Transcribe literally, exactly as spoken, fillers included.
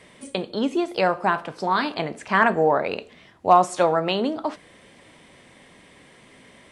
It's an easiest aircraft to fly in its category, while still remaining affordable.